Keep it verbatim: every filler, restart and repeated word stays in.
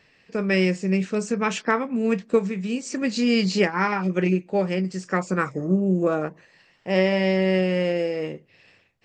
Também, assim, na infância eu machucava muito, porque eu vivia em cima de, de árvore, correndo descalça na rua. É,